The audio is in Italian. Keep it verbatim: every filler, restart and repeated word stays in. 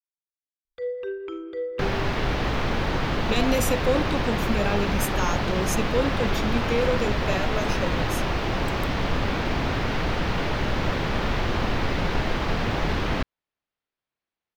Venne sepolto con funerale di Stato e sepolto al cimitero del Père Lachaise.